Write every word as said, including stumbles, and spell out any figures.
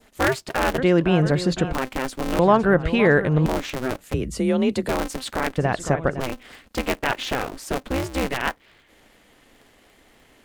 First, uh, Daily Beans, uh, our sister podcast, will no longer appear no longer in the More She Wrote feed, so you'll need to go and subscribe to that separately to get that show. So please do that.